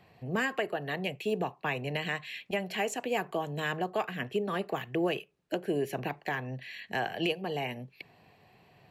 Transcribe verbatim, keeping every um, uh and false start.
มากไปกว่านั้นอย่างที่บอกไปเนี่ยนะคะยังใช้ทรัพยากรน้ำแล้วก็อาหารที่น้อยกว่าด้วยก็คือสำหรับการเอ่อเลี้ยงแมลง